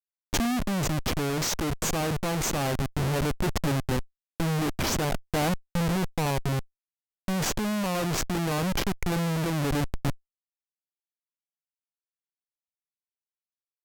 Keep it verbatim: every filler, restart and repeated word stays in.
Two easy chairs stood side by side at the head of the table, in which sat Jack and her father, feasting modestly on chicken and a little